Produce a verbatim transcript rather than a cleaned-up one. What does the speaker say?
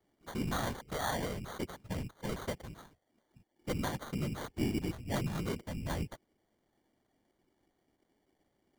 three miles per hour in six point four seconds. The maximum speed is one hundred nine.